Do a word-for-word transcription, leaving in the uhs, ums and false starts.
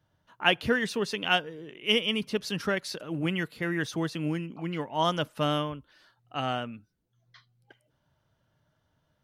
Uh, carrier sourcing, uh, any, any tips and tricks when you're carrier sourcing, when, when you're on the phone? Um,